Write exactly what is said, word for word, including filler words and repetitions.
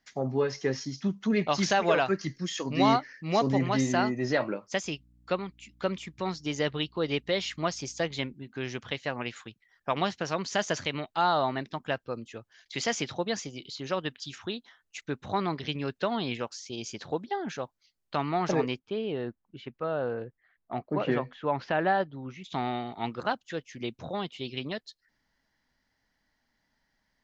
framboise, cassis, tout, tous les petits ça, fruits voilà. un peu qui poussent sur des, moi, moi, sur pour des, moi, des, ça, des herbes. Là. Ça, c'est comme tu, comme tu penses des abricots et des pêches, moi, c'est ça que, j'aime, que je préfère dans les fruits. Alors moi, par exemple, ça, ça serait mon A en même temps que la pomme, tu vois. Parce que ça, c'est trop bien, c'est ce genre de petits fruits, tu peux prendre en grignotant et genre, c'est, c'est trop bien, genre. T'en manges ah, en ouais. été, euh, je sais pas, euh, en quoi, okay. genre que ce soit en salade ou juste en, en grappe, tu vois, tu les prends et tu les grignotes.